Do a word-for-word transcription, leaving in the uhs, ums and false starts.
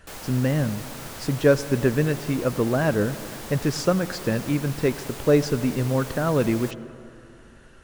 To man suggests the divinity of the latter, and to some extent even takes the place of the immortality which